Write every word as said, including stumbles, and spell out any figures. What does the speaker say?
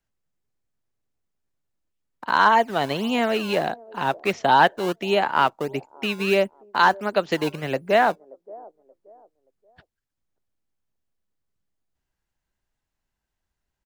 आत्मा नहीं है भैया, आपके साथ होती है, आपको दिखती भी है। आत्मा कब से देखने लग गए आप?